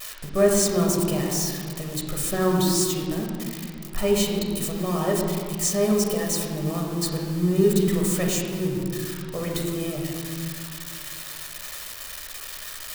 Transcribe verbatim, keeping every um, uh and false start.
The breath smells of gas. There is profound stupor. The patient, if alive, exhales gas from the lungs when moved into a fresh room or into the air.